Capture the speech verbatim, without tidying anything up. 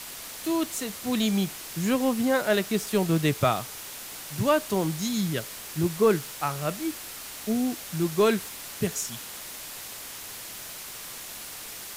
toute cette polémique, je reviens à la question de départ. Doit-on dire le golfe arabique ou le golfe persique ?